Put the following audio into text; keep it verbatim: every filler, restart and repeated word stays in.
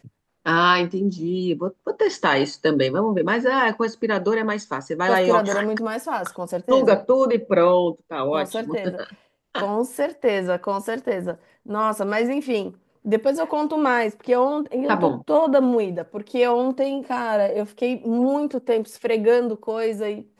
Ah, entendi. Vou, vou testar isso também. Vamos ver. Mas ah, com aspirador é mais fácil. Você vai Com lá e ó, aspirador é muito mais fácil, com suga certeza. tudo e pronto. Tá Com ótimo. certeza. Com certeza, com certeza. Nossa, mas enfim, depois eu conto mais, porque ontem Tá eu tô bom. toda moída, porque ontem, cara, eu fiquei muito tempo esfregando coisa